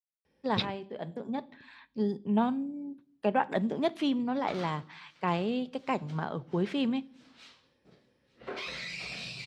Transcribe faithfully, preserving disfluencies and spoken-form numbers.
Là hay, tôi ấn tượng nhất l nó cái đoạn ấn tượng nhất phim nó lại là cái cái cảnh mà ở cuối phim ấy.